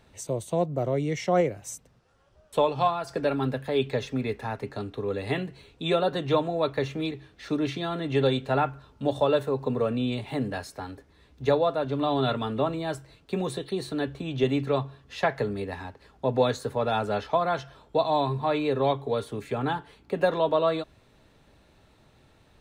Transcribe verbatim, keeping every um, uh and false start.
احساسات برای شاعر است. سالها است که در منطقه کشمیر تحت کنترل هند، ایالت جامو و کشمیر شورشیان جدایی طلب مخالف حکمرانی هند هستند. جواد از جمله هنرمندانی است که موسیقی سنتی جدید را شکل می دهد و با استفاده از اشعارش و آهنگهای راک و صوفیانه که در لابلای